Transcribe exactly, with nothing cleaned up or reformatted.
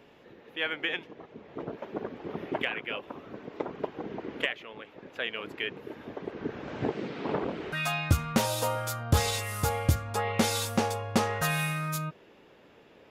If you haven't been, you gotta go. Cash only. That's how you know it's good.